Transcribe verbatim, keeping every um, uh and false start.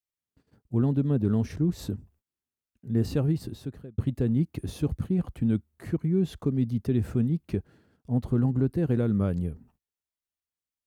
Au lendemain de l'Anschluss, les services secrets britanniques surprirent une curieuse comédie téléphonique entre l'Angleterre et l'Allemagne.